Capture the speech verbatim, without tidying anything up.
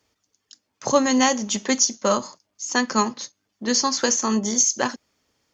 Promenade du Petit Port, cinquante, deux cent soixante-dix Bar-sur-Mer